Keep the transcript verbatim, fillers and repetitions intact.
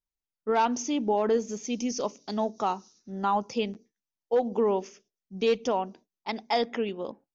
Ramsey borders the cities of Anoka, Nowthen, Oak Grove, Dayton, and Elk River.